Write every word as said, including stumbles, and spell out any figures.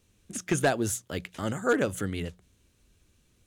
It's because that was like unheard of for me to